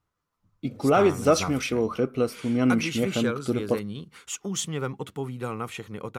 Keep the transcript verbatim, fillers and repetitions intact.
I kulawiec zaśmiał się ochryple, stłumionym śmiechem, który po... z úsměvem odpovídal na všechny otázky.